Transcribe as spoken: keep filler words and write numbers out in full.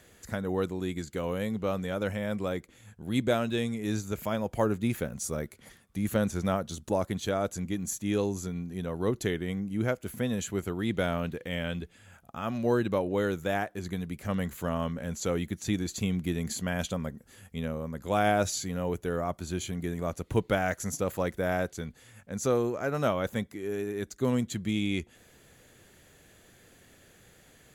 It's kind of where the league is going. But on the other hand, like rebounding is the final part of defense. Like defense is not just blocking shots and getting steals and, you know, rotating. You have to finish with a rebound, and I'm worried about where that is going to be coming from. And so you could see this team getting smashed on the, you know, on the glass, you know, with their opposition getting lots of putbacks and stuff like that. And, and so I don't know. I think it's going to be